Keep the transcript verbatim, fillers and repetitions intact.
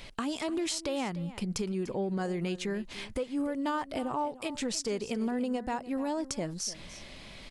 I understand, continued Old Mother Nature, that you are not at all interested in learning about your relatives.